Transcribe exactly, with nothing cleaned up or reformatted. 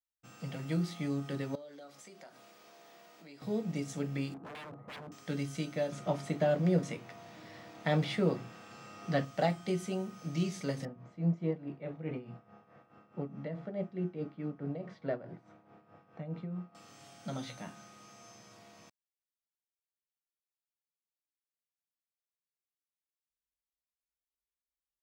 introduce you to the world of sitar. We hope this would be to the seekers of sitar music. I am sure that practicing these lessons sincerely every day would definitely take you to next levels. Thank you. Namaskar.